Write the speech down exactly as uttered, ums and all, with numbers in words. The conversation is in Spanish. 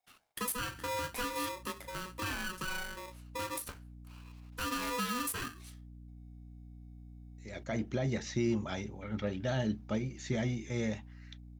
Acá hay playas, sí, hay, en realidad el país, sí hay, eh,